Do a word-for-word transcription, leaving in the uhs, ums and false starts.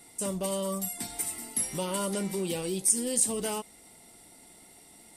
上榜，妈们不要一直抽到。